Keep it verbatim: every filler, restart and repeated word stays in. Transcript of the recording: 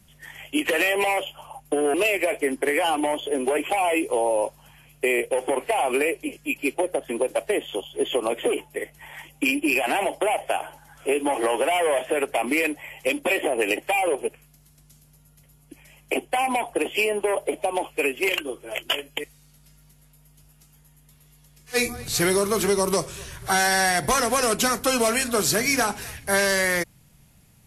Y tenemos un mega que entregamos en Wi-Fi o, eh, o por cable y, y que cuesta cincuenta pesos. Eso no existe. Y, y ganamos plata. Hemos logrado hacer también empresas del Estado. Estamos creciendo, estamos creyendo realmente. Se me cortó, se me cortó. Eh, bueno, bueno, ya estoy volviendo enseguida. Eh...